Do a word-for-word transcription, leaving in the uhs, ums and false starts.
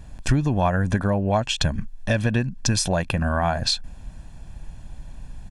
Through the water, the girl watched him, evident dislike in her eyes.